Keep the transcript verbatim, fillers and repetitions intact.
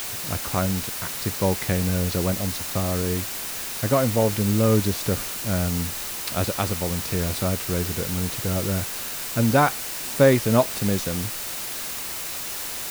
I climbed active volcanoes, I went on safari. I got involved in loads of stuff um, as, as a volunteer, so I had to raise a bit of money to go out there. And that faith and optimism